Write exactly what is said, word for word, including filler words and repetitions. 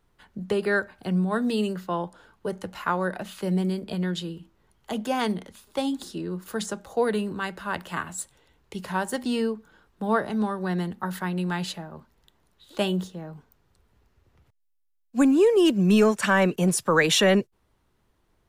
bigger, and more meaningful with the power of feminine energy. Again, thank you for supporting my podcast. Because of you, more and more women are finding my show. Thank you. When you need mealtime inspiration,